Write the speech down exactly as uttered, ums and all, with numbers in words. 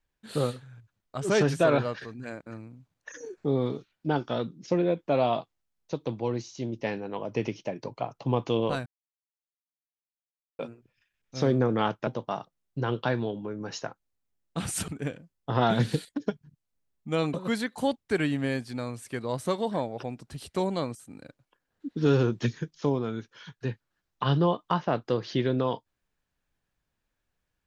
うん。朝一それそしたら、だとね、うん。うん。なんか、それだったら、ちょっとボルシチみたいなのが出てきたりとか、トマト、はい。うん。うそういうのん。があったとか、何回も思いました。あ、それ。はい。なんか、食事凝ってるイメージなんですけど、朝ごはんはほんと適当なんですね。そうで、そうなんです。で、あの朝と昼の